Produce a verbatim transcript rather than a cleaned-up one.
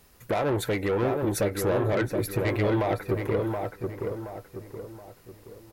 Planungsregion in Sachsen-Anhalt ist die Region Magdeburg.